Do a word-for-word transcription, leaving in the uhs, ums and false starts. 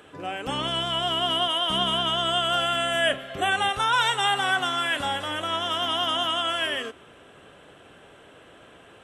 来来来来来来来来来来。